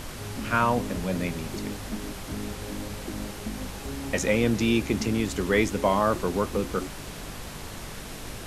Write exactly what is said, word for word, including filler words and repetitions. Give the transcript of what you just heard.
how and when they need to. As A M D continues to raise the bar for workload performance,